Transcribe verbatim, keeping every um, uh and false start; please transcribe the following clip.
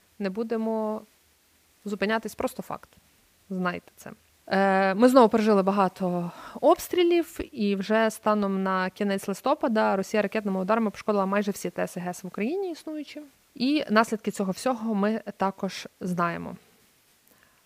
не будемо зупинятись, просто факт. Знайте це. Ми знову пережили багато обстрілів, і вже станом на кінець листопада Росія ракетними ударами пошкодила майже всі ТЕС і ГЕС в Україні існуючі. І наслідки цього всього ми також знаємо.